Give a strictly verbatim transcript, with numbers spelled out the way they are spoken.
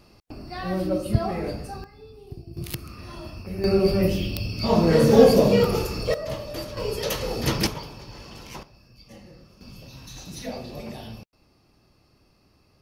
Guys, he's so tiny. Look at the little fish. Oh, there's also. He's got a white on.